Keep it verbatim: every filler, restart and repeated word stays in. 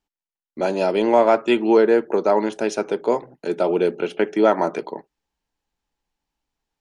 Baina behingoagatik gu ere protagonista izateko eta gure perspektiba emateko.